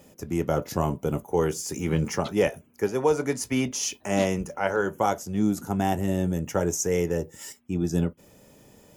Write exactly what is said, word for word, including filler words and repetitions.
to be about Trump. And of course, even Trump, yeah, because it was a good speech. And I heard Fox News come at him and try to say that he was in a